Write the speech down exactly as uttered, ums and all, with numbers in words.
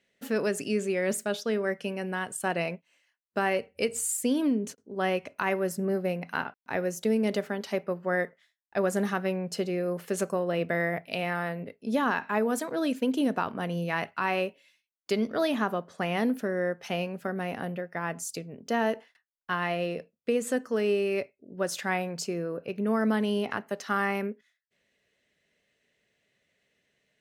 if it was easier, especially working in that setting. But it seemed like I was moving up. I was doing a different type of work. I wasn't having to do physical labor. And yeah, I wasn't really thinking about money yet. I didn't really have a plan for paying for my undergrad student debt. I basically was trying to ignore money at the time.